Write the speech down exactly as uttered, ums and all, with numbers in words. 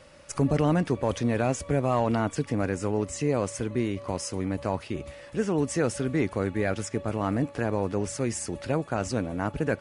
U Europskom parlamentu počinje rasprava o nacrtima rezolucije o Srbiji i Kosovu i Metohiji. Rezolucija o Srbiji koju bi Evropski parlament trebao da usvoji sutra ukazuje na napredak